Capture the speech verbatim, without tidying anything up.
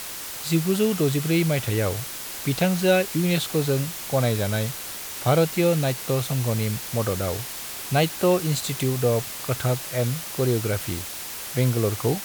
जिगुजौ द'जिब्रै मायथाइयाव, बिथांजोआ इउनेस्क'जों गनायजानाय भारतीय नाट्य संघनि मददाव नाट्य institute of Kathak and choreography, बेंगलुरुखौ